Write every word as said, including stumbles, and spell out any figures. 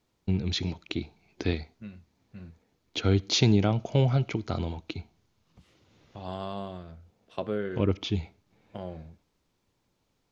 음식 먹기 대 음, 음. 절친이랑 콩 한쪽 나눠 먹기. 아, 밥을, 어렵지? 어,